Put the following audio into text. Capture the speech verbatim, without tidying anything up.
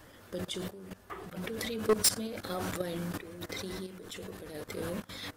बच्चों को one two three books में आप वन टू थ्री ये बच्चों को पढ़ाते हो,